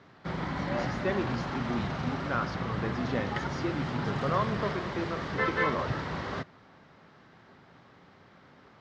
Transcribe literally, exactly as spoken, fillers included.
Sistemi distribuiti nascono da esigenze sia di tipo economico che tecnologico.